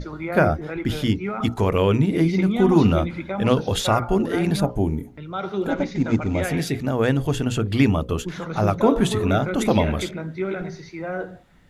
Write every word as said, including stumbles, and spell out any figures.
Π.χ. η κορώνη έγινε κουρούνα, ενώ ο σάπων έγινε σαπούνι. Κατά τη μύτη μας είναι συχνά ο ένοχος ενός εγκλήματος, αλλά ακόμη πιο συχνά το στόμα μας.